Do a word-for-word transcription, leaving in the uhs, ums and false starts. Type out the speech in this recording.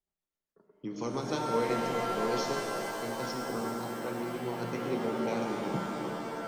Informatzea koherentzia, progreso, bikaintasun fundamental minimo batekin egon behar dugu.